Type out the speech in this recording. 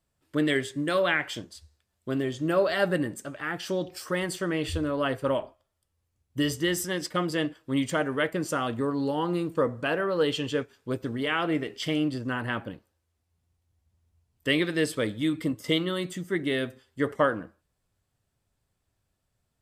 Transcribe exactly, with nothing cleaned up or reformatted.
when there's no actions, when there's no evidence of actual transformation in their life at all. This dissonance comes in when you try to reconcile your longing for a better relationship with the reality that change is not happening. Think of it this way. You continually to forgive your partner.